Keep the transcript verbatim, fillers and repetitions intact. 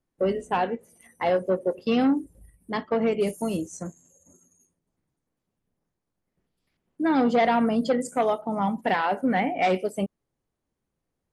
coisa, sabe? Aí eu tô um pouquinho na correria com isso. Não, geralmente eles colocam lá um prazo, né? Aí você